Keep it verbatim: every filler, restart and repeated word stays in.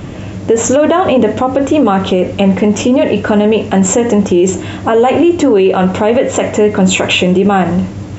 The slowdown in the property market and continued economic uncertainties are likely to weigh on private sector construction demand.